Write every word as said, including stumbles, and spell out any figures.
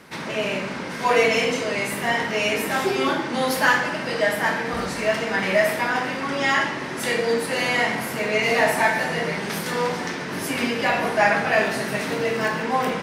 eh, por el hecho de esta, de esta unión, no obstante que pues ya están reconocidas de manera extramatrimonial, según se, se ve de las actas del registro civil que aportaron para los efectos del matrimonio.